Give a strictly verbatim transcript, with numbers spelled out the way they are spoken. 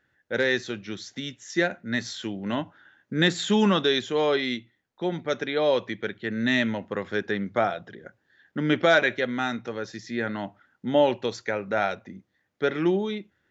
reso giustizia, nessuno, nessuno dei suoi compatrioti, perché Nemo profeta in patria. Non mi pare che a Mantova si siano molto scaldati per lui,